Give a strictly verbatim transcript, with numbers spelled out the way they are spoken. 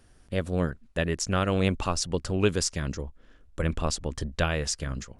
I have learned that it's not only impossible to live a scoundrel, but impossible to die a scoundrel.